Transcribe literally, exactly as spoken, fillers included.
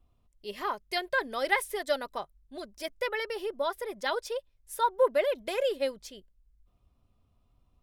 ଏହା ଅତ୍ୟନ୍ତ ନୈରାଶ୍ୟଜନକ! ମୁଁ ଯେତେବେଳେ ବି ଏହି ବସ୍‌ରେ ଯାଉଛି, ସବୁବେଳେ ଡେରି ହେଉଛି।